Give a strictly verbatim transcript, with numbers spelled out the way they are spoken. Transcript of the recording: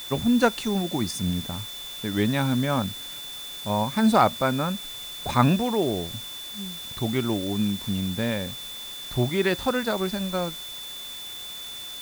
혼자 키우고 있습니다. 왜냐하면 어, 한수 아빠는 광부로 음. 독일로 온 분인데 독일에 터를 잡을 생각이